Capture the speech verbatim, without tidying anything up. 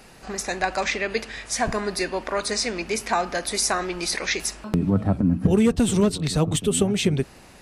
ორი ათას რვა წლის აგვისტოს ომის შემდეგ